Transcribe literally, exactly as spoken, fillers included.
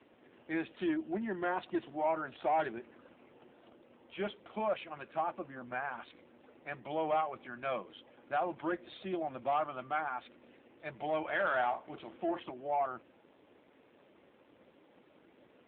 is to, when your mask gets water inside of it, just push on the top of your mask and blow out with your nose. That will break the seal on the bottom of the mask and blow air out, which will force the water